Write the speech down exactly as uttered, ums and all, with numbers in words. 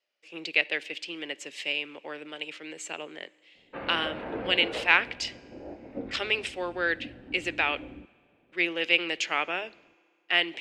looking to get their fifteen minutes of fame or the money from the settlement, um, when in fact, coming forward is about reliving the trauma and